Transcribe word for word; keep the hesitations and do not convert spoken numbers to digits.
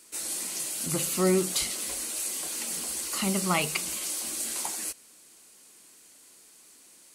the fruit, kind of like